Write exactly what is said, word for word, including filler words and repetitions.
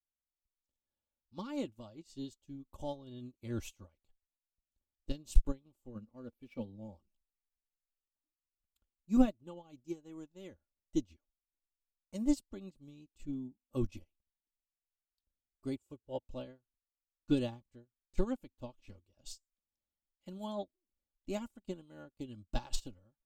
My advice is to call in an airstrike, then spring for an artificial lawn. You had no idea they were there, did you? And this brings me to O J. Great football player, good actor, terrific talk show guest. And while the African American ambassador